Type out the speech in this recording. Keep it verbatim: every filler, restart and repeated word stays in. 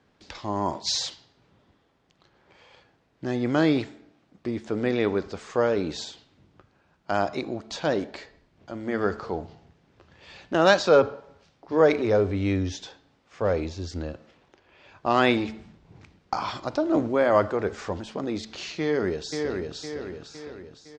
parts. Now you may be familiar with the phrase, uh, it will take a miracle. Now that's a greatly overused phrase, isn't it? I I don't know where I got it from. It's one of these curious, curious, curious, curious.